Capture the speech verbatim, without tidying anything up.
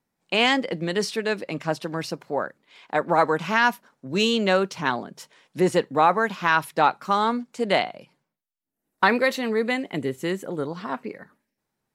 and administrative and customer support. At Robert Half, we know talent. Visit robert half dot com today. I'm Gretchen Rubin, and this is A Little Happier.